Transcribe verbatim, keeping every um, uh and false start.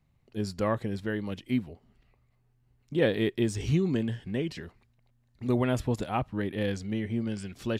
It's dark and it's very much evil. Yeah, it is human nature, but we're not supposed to operate as mere humans in flesh